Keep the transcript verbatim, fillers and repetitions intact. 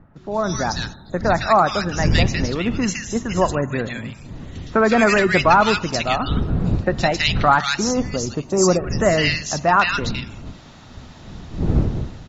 forums out. They feel like, oh, it doesn't make sense to me. Well, this is this is what we're doing. So we're going to read the Bible together to take Christ seriously, to see what it says about him.